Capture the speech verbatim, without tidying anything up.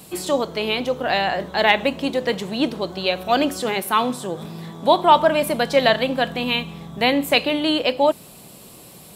जो होते हैं, जो अरेबिक की जो तजवीद होती है, फोनिक्स जो हैं, साउंड्स जो, वो प्रॉपर वे से बच्चे लर्निंग करते हैं। देन सेकेंडली एक और